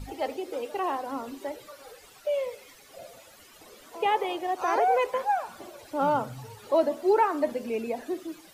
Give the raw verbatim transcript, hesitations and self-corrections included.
करके देख रहा आराम से। क्या देख रहा तारक मेहता? हाँ वो तो पूरा अंदर तक ले लिया।